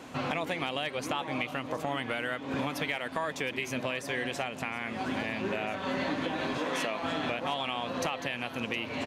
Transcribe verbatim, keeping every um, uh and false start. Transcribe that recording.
I don't think my leg was stopping me from performing better. Once we got our car to a decent place, we were just out of time, and uh, so. But all in all, top ten, nothing to beat.